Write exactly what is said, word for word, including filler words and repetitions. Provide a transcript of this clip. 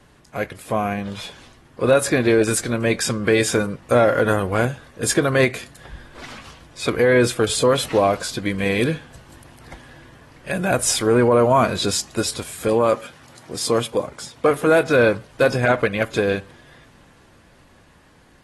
I could find. What that's going to do is it's going to make some basin. Uh, no, what? It's going to make some areas for source blocks to be made. And that's really what I want, is just this to fill up with source blocks. But for that to that to happen, you have to